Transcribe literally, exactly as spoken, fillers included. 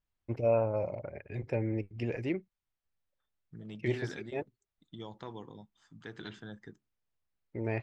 انت انت من الجيل القديم، من كبير الجيل في السن القديم. يعني. يعتبر اه في بداية الألفينات كده.